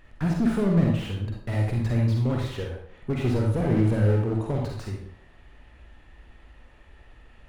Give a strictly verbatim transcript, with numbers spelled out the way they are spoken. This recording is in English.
As before mentioned, air contains moisture, which is a very variable quantity.